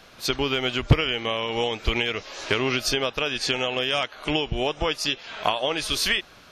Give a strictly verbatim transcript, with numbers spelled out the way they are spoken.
se bude među prvima u ovom turniru, jer Užice ima tradicionalno jak klub u odbojci, a oni su svi